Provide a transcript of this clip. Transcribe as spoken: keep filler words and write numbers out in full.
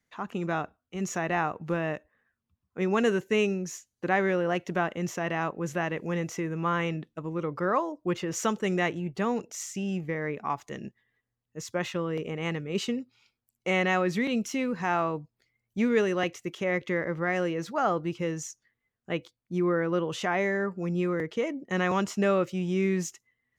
talking about Inside Out, but I mean, one of the things that I really liked about Inside Out was that it went into the mind of a little girl, which is something that you don't see very often, especially in animation. And I was reading too how you really liked the character of Riley as well, because like you were a little shyer when you were a kid. And I want to know if you used